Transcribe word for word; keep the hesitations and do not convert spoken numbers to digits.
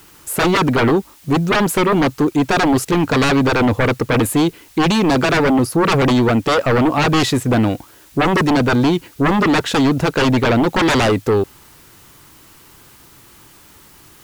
ಸಯ್ಯದ್ಗಳು, ವಿದ್ವಾಂಸರು ಮತ್ತು ಇತರ ಮುಸ್ಲಿಂ ಕಲಾವಿದರನ್ನು ಹೊರತುಪಡಿಸಿ ಇಡೀ ನಗರವನ್ನು ಸೂರ ಹೊಡೆಯುವಂತೆ ಅವನು ಆದೇಶಿಸಿದನು. ಒಂದು ದಿನದಲ್ಲಿ ಒಂದು ಲಕ್ಷ ಯುದ್ಧ ಕೈದಿಗಳನ್ನು ಕೊಲ್ಲಲಾಯಿತು.